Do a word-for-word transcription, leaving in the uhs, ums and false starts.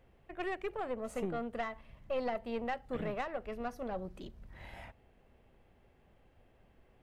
Recorrido, ¿qué podemos sí. encontrar en la tienda Tu Regalo, que es más una boutique?